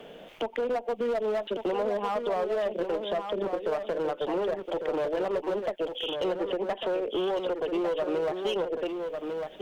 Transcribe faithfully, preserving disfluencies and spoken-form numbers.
Porque la cotidianidad que no hemos dejado todavía de repensar qué es lo que se va a hacer en la comida, porque mi abuela me cuenta que en los sesenta fue hubo otro periodo también así, en ese periodo también así.